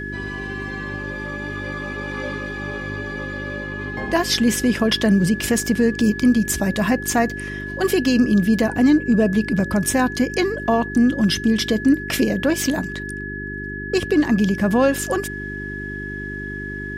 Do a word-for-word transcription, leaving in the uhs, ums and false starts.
Das Schleswig-Holstein Musikfestival geht in die zweite Halbzeit und wir geben Ihnen wieder einen Überblick über Konzerte in Orten und Spielstätten quer durchs Land. Ich bin Angelika Wolf und